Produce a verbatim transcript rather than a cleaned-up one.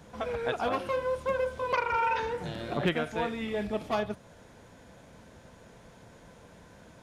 That's I was so Okay, guys. One E and got five.